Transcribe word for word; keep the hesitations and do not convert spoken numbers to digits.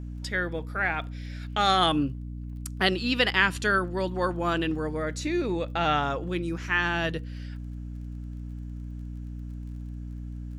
terrible crap. Um, and even after World War One and World War Two, uh, when you had